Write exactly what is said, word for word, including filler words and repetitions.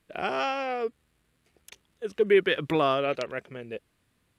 Uh, it's going to be a bit of blood. I don't recommend it.